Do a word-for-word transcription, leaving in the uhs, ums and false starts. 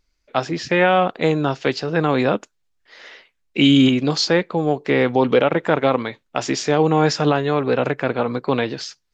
así sea en las fechas de Navidad, y no sé, como que volver a recargarme, así sea una vez al año, volver a recargarme con ellos.